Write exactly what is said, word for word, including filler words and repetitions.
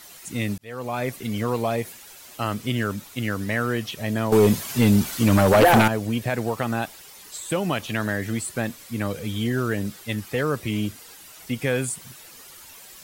in their life, in your life, um, in your in your marriage. I know in, in you know my wife yeah. and I, we've had to work on that so much in our marriage. We spent you know a year in, in therapy because